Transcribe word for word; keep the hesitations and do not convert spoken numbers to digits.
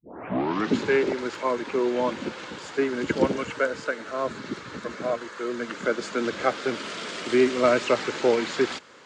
The stadium was Hartlepool one, Stevenage one, much better second half from Hartlepool. Nicky Featherstone, the captain, for the equaliser after forty-six.